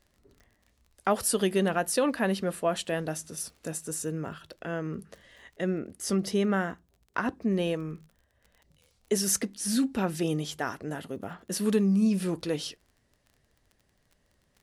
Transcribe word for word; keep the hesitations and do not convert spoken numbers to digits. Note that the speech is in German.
auch zur Regeneration kann ich mir vorstellen, dass das, dass das Sinn macht. Ähm, im, zum Thema Abnehmen, ist, es gibt super wenig Daten darüber. Es wurde nie wirklich